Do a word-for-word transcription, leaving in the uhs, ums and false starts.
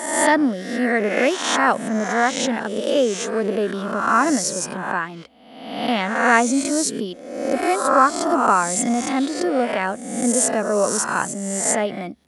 Suddenly he heard a great shout from the direction of the cage where the baby hippopotamus was confined, and, rising to his feet, the prince walked to the bars and attempted to look out and discover what was causing the excitement.